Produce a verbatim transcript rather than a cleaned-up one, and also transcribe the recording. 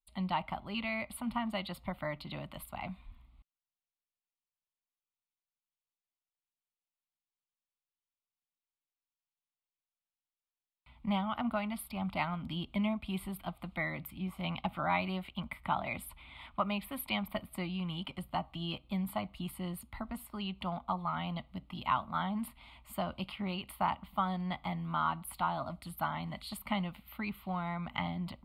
and die cut later. Sometimes I just prefer to do it this way. Now I'm going to stamp down the inner pieces of the birds using a variety of ink colors. What makes the stamp set so unique is that the inside pieces purposefully don't align with the outlines, so it creates that fun and mod style of design that's just kind of free form and